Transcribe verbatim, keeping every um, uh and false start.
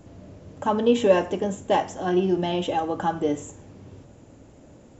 companies should have taken steps early to manage and overcome this